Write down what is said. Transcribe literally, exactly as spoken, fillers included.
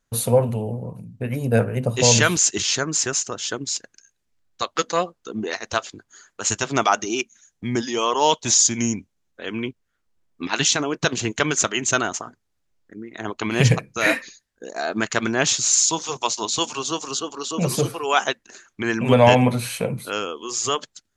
بس برضه بعيدة بعيدة خالص. الشمس الشمس يا اسطى، الشمس طاقتها هتفنى، بس هتفنى بعد ايه؟ مليارات السنين. فاهمني؟ معلش انا وانت مش هنكمل سبعين سنه يا صاحبي. فاهمني؟ احنا ما كملناش حتى، ما كملناش صفر فاصلة صفر صفر صفر صفر صفر واحد من من المدة دي. عمر الشمس. آه بالظبط.